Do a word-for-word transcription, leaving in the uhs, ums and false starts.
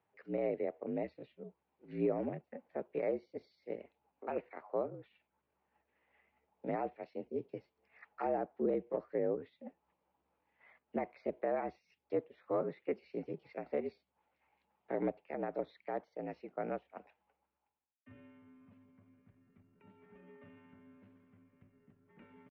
κμέρει από μέσα σου βιώματα τα οποία είσαι σε αλφα χώρους, με αλφα συνθήκες, αλλά που υποχρεούσε να ξεπεράσεις και τους χώρους και τις συνθήκες αν θέλεις πραγματικά να δώσεις κάτι σε ένα σύγχρονο σου άνθρωπο.